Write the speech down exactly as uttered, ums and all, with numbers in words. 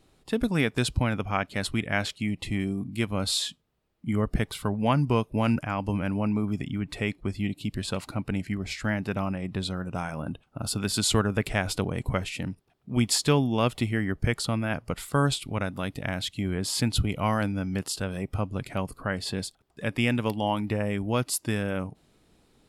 Typically at this point of the podcast, we'd ask you to give us your picks for one book, one album, and one movie that you would take with you to keep yourself company if you were stranded on a deserted island. Uh, so this is sort of the castaway question. We'd still love to hear your picks on that, but first, what I'd like to ask you is, since we are in the midst of a public health crisis, at the end of a long day, what's the